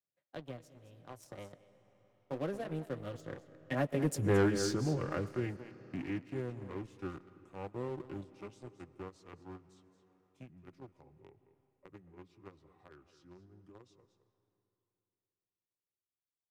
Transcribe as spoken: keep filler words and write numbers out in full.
Against me, I'll say it. But what does that mean for Mostert? And I think it's very similar. I think the Etienne Mostert combo is just like the Gus Edwards Keaton Mitchell combo. I think Mostert has a higher ceiling than Gus.